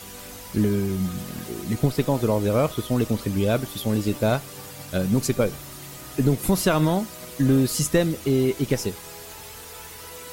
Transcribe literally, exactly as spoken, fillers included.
le, les conséquences de leurs erreurs, ce sont les contribuables, ce sont les États, euh, donc c'est pas eux. Et donc foncièrement, le système est, est cassé.